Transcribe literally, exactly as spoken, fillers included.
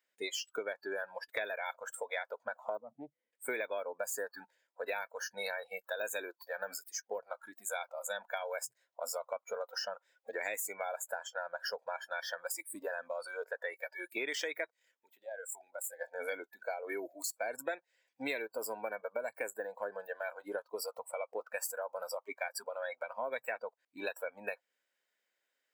beszélgetést követően most Keller Ákost fogjátok meghallgatni. Főleg arról beszéltünk, hogy Ákos néhány héttel ezelőtt ugye a Nemzeti Sportnak kritizálta az em ká o ezt azzal kapcsolatosan, hogy a helyszínválasztásnál meg sok másnál sem veszik figyelembe az ő ötleteiket, ő kéréseiket, úgyhogy erről fogunk beszélgetni az előttünk álló jó húsz percben. Mielőtt azonban ebbe belekezdenénk, hadd mondjam el, hogy iratkozzatok fel a podcastre abban az applikációban, amelyikben hallgatjátok, illetve mindenki